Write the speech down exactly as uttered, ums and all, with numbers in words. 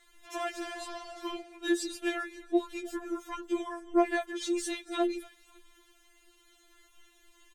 Five minutes long. Missus Mary walking through the front door right after she saved Honey.